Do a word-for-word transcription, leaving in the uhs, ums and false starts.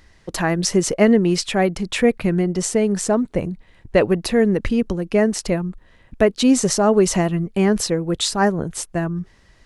Times his enemies tried to trick him into saying something that would turn the people against him, but Jesus always had an answer which silenced them.